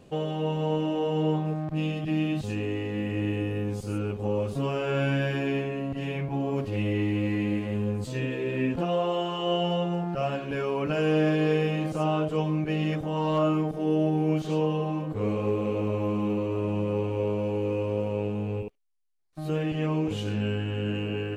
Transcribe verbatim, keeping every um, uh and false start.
你的心思破碎，因不听祈祷，但流泪撒种必欢呼收割。虽有时